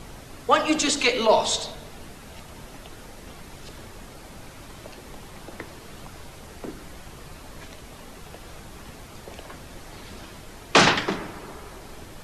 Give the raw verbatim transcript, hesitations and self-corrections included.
Why don't you just get lost?